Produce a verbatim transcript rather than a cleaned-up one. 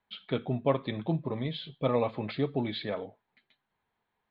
que comportin compromís per a la funció policial.